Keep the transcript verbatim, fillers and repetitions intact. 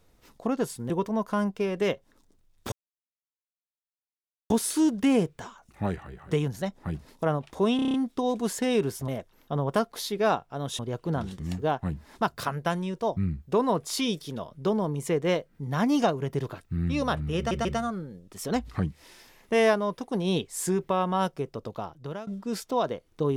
これですね、仕事の関係でポスデータっていうんですね、はいはいはい、これあのポイントオブセールスのあの私があの略なんですが、ねはいまあ、簡単に言うと、うん、どの地域のどの店で何が売れてるかっていう、まあ、データ、データなんですよね、はい、であの特にスーパーマーケットとかドラッグストアでどういう